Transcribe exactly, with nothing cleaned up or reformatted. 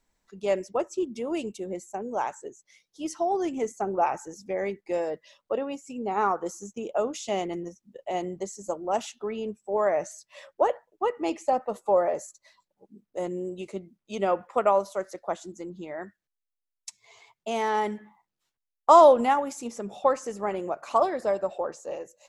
begins. What's he doing to his sunglasses? He's holding his sunglasses. Very good. What do we see now? This is the ocean, and this and this is a lush green forest. What what makes up a forest? And you could, you know, put all sorts of questions in here. And oh, now we see some horses running. What colors are the horses?